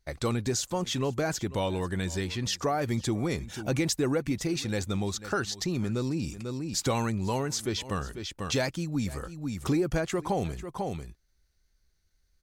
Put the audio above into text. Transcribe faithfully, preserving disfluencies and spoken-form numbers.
Act on a dysfunctional basketball organization striving to win against their reputation as the most cursed team in the league. Starring Lawrence Fishburne, Jackie Weaver, Cleopatra Coleman.